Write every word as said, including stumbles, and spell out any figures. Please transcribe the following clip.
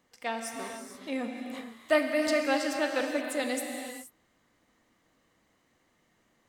Podcastu. Jo. Tak bych řekla, že jsme perfekcionist.